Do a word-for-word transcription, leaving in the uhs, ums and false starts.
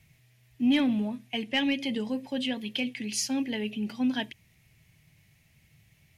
Néanmoins, elle permettait de reproduire des calculs simples avec une grande rapidité.